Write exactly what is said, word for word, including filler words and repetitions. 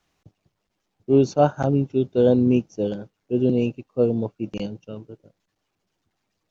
روزها همینجور دارن میگذرن بدون اینکه کار مفیدی انجام بدن.